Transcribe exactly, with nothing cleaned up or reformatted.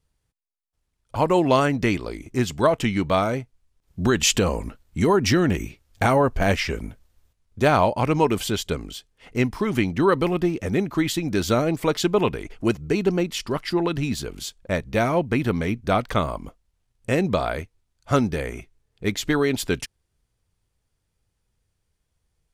AutoLine Daily is brought to you by Bridgestone, your journey, our passion. Dow Automotive Systems, improving durability and increasing design flexibility with Betamate structural adhesives at dow betamate dot com. And by Hyundai. Experience the